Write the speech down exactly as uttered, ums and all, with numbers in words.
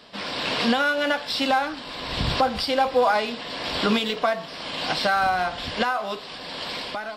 nanganganak sila pag sila po ay lumilipad sa laot para